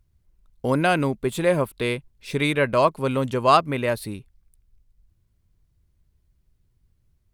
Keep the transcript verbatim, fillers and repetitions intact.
ਉਨ੍ਹਾਂ ਨੂੰ ਪਿਛਲੇ ਹਫ਼ਤੇ ਸ਼੍ਰੀ ਰਡੌਕ ਵੱਲੋਂ ਜਵਾਬ ਮਿਲਿਆ ਸੀ।